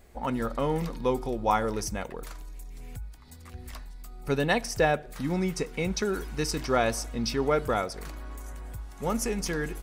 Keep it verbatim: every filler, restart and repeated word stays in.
on your own local wireless network. For the next step, you will need to enter this address into your web browser. Once entered,